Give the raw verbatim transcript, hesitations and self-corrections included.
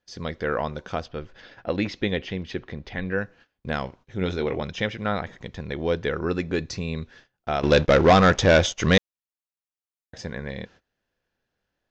seem like they're on the cusp of at least being a championship contender. Now, who knows if they would have won the championship or not? I could contend they would. They're a really good team, uh, led by Ron Artest, Jermaine Jackson, and they